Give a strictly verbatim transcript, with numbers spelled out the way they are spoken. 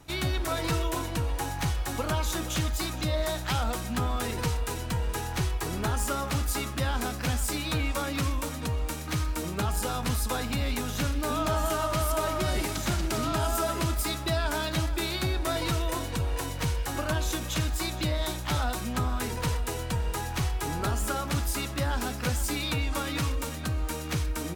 И мою прошепчу тебе одной, назову тебя красивою, назову своею женой. Назову своею женой. Назову тебя любимою, прошепчу тебе одной, назову тебя красивою.